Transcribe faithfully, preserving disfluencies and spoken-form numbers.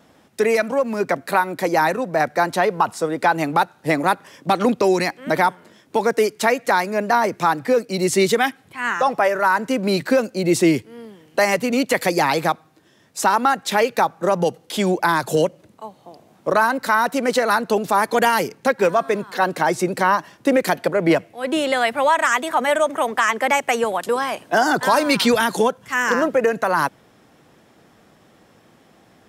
เตรียมร่วมมือกับคลังขยายรูปแบบการใช้บัตรสวัสดิการแห่งบัตรแห่งรัฐบัตรลุงตู่เนี่ยนะครับปกติใช้จ่ายเงินได้ผ่านเครื่อง อี ดี ซี ใช่ไหมต้องไปร้านที่มีเครื่อง อี ดี ซี แต่ที่นี้จะขยายครับสามารถใช้กับระบบ คิว อาร์ Code ร้านค้าที่ไม่ใช่ร้านธงฟ้าก็ได้ถ้าเกิดว่าเป็นการขายสินค้าที่ไม่ขัดกับระเบียบโอ้ดีเลยเพราะว่าร้านที่เขาไม่ร่วมโครงการก็ได้ประโยชน์ด้วยเออขอให้มี คิว อาร์ Code คุณนุ่นไปเดินตลาด